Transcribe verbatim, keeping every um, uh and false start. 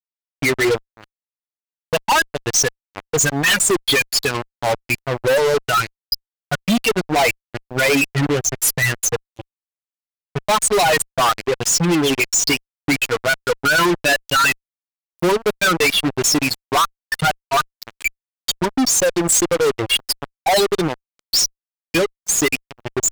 theory of mind. The heart of the system is a massive gemstone called the aurora diamond, a beacon of light in the gray, endless expanse of heat. The fossilized body of a seemingly extinct creature wrapped around that diamond formed the foundation of the city's rock-cut architecture. twenty-seven civilizations from all over the universe built the city into this